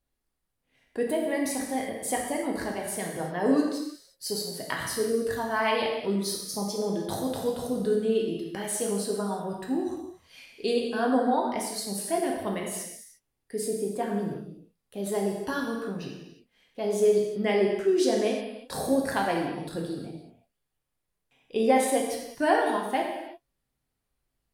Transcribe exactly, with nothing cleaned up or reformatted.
Peut-être même certaines, certaines ont traversé un burn-out, se sont fait harceler au travail, ont eu le sentiment de trop trop trop donner et de ne pas assez recevoir en retour. Et à un moment, elles se sont fait la promesse que c'était terminé, qu'elles n'allaient pas replonger, qu'elles n'allaient plus jamais trop travailler, entre guillemets. Et il y a cette peur, en fait,